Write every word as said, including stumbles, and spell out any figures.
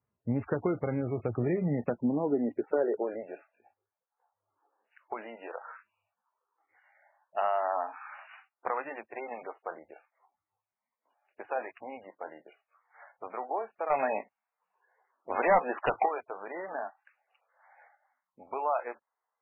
ни в какой промежуток времени так много не писали о лидерстве. О лидерах. А, проводили тренингов по лидерству. Писали книги по лидерству. С другой стороны, вряд ли в какое-то время была